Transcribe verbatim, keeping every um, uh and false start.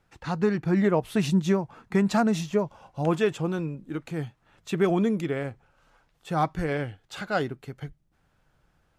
다들 별일 없으신지요? 괜찮으시죠? 어제 저는 이렇게 집에 오는 길에 제 앞에 차가 이렇게